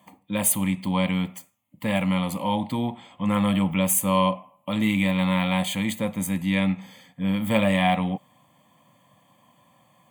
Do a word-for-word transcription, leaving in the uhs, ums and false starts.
leszorító erőt termel az autó, annál nagyobb lesz a, a légellenállása is, tehát ez egy ilyen velejáró